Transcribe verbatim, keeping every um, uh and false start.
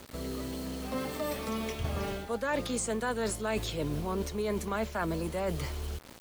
Bodarkis and others like him want me and my family dead.